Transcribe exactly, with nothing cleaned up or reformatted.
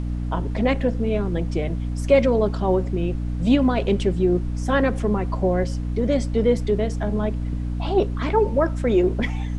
um, connect with me on LinkedIn, schedule a call with me, view my interview, sign up for my course, do this, do this, do this. I'm like, hey, I don't work for you.